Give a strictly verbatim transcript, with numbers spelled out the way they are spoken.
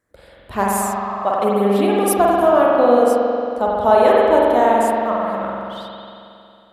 پس با انرژی مثبت تمرکز تا پایان پادکست